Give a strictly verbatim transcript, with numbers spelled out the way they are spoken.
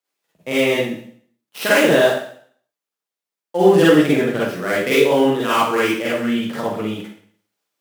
And China owns everything in the country, right? They own and operate every company